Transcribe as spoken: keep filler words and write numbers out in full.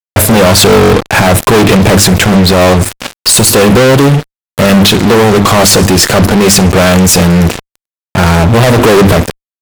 definitely also have great impacts in terms of sustainability and lower the cost of these companies and brands, and uh, will have a great impact.